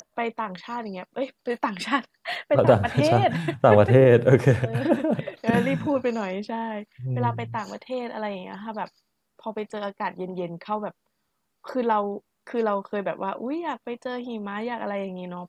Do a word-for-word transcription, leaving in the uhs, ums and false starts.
ไปต่างชาติอย่างเงี้ยเอ้ยไปต่างชาติไปเราต่างประเทใช่ศ ต่างประเทศโอเค เออเออรีบพูดไปหน่อยใช่อืเวลาไปต่างมประเทศอะไรอย่างเงี้ยค่ะแบบพอไปเจออากาศเย็นๆเข้าแบบคือเราคือเราเคยแบบว่าอุ้ยอยากไปเจอหิมะอยากอะไรอย่างงี้เนาะ